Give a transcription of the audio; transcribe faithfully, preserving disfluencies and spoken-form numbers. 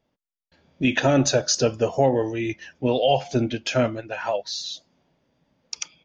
The context of the horary will often determine the house.